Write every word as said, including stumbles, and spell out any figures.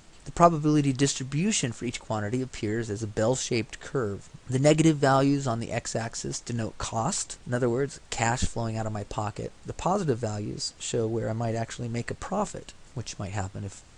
The probability distribution for each quantity appears as a bell-shaped curve. The negative values on the x-axis denote cost, in other words, cash flowing out of my pocket. The positive values show where I might actually make a profit, which might happen if